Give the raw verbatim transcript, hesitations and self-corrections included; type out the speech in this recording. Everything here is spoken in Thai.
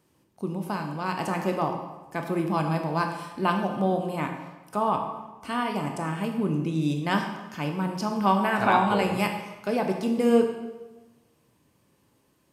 คุณผู้ฟังว่าอาจารย์เคยบอกกับสุริพรไว้บอกว่าหลังหกโมงเนี่ยก็ถ้าอยากจะให้หุ่นดีนะไขมันช่องท้องหน้าท้องอะไรเงี้ยก็อย่าไปกินดึก